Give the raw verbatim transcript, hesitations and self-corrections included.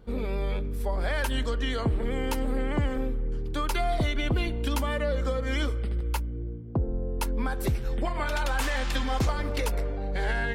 Mm, for head you go do your mm-hmm. Today be me, tomorrow it go be you. Matic, one my lala net to my pancake.